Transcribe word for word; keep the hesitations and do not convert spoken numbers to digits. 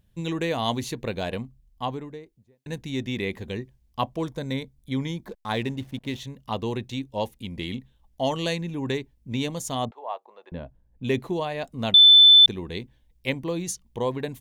നിങ്ങളുടെ ആവശ്യപ്രകാരം അവരുടെ ജനനത്തീയതി രേഖകൾ അപ്പോൾ തന്നെ യുണീക് ഐഡന്റിഫിക്കേഷൻ അതോറിറ്റി ഓഫ് ഇന്ത്യയിൽ ഓൺലൈനിലൂടെ നിയമസാധുവാക്കുന്നതിന് ലഘുവായ നടപടിക്രമത്തിലൂടെ എംപ്ലോയീസ് പ്രൊവിഡന്റ്